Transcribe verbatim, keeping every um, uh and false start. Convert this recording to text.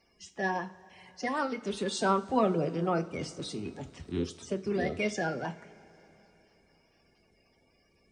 Sitä, se hallitus, jossa on puolueiden oikeistosiivet, Just, se tulee joo. kesällä.